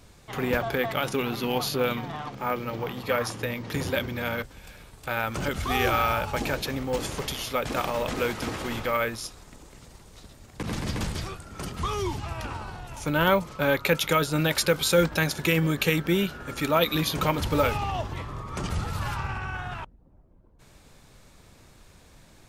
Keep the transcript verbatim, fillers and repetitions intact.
Pretty epic. I thought it was awesome. I don't know what you guys think. Please let me know. Um, hopefully, uh, if I catch any more footage like that, I'll upload them for you guys. For now, uh, catch you guys in the next episode. Thanks for gaming with K B. If you like, leave some comments below.